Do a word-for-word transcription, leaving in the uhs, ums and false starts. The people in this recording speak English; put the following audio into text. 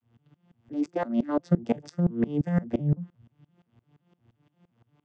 Please tell me how to get to Riverview.